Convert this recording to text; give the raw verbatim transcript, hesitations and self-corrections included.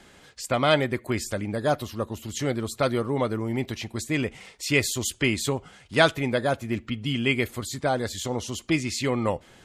Stamane, ed è questa, l'indagato sulla costruzione dello stadio a Roma del Movimento cinque Stelle si è sospeso, gli altri indagati del P D, Lega e Forza Italia si sono sospesi sì o no.